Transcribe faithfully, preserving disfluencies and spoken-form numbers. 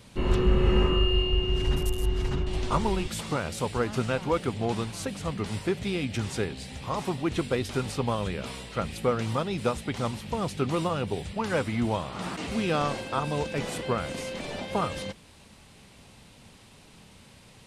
Amal Express operates a network of more than six hundred fifty agencies, half of which are based in Somalia. Transferring money thus becomes fast and reliable wherever you are. We are Amal Express. Fast,